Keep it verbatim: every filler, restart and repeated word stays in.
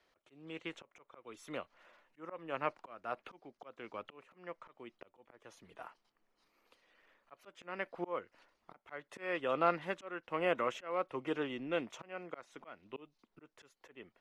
긴밀히 접촉하고 있으며 유럽연합과 나토 국가들과도 협력하고 있다고 밝혔습니다. 앞서 지난해 구월 발트해 연안 해저를 통해 러시아와 독일을 잇는 천연가스관 노르트스트림